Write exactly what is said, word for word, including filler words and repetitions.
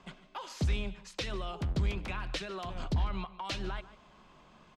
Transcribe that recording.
Scene stiller, green Godzilla, armor on like